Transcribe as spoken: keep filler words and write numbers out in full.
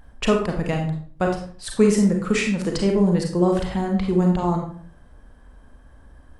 choked up again, but, squeezing the cushion of the table in his gloved hand, he went on.